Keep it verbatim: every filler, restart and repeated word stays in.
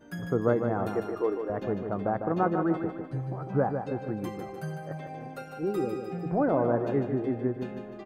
So right now, get the code exactly and come back, but I'm not going to reach it. That, just for you. Anyway, the point of all that is, is, is, is